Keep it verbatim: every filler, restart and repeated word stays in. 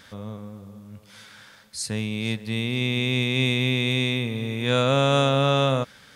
سيدي يا